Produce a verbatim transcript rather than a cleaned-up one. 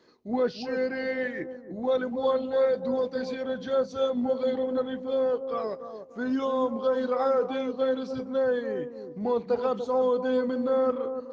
والشري والمولد وتيسير الجسم وغيره من الرفاق في يوم غير عادي غير استثنائي منتخب سعودي من نار